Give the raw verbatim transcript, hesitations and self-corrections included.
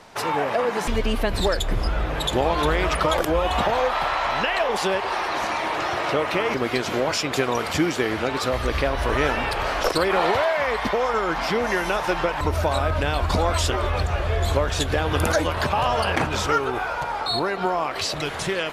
Oh, and this is the defense work. Long range, Caldwell Pope nails it. It's okay. Against Washington on Tuesday. Nuggets off the count for him. Straight away, Porter Junior Nothing but number five. Now Clarkson. Clarkson down the middle to Collins, who rim rocks the tip.